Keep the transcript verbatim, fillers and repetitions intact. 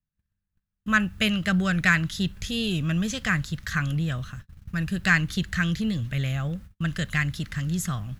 มันเป็นกระบวนการคิดที่มันไม่ใช่การคิดครั้งเดียวค่ะมันคือการคิดครั้งที่หนึ่งไปแล้วมันเกิดการคิดครั้งที่สอง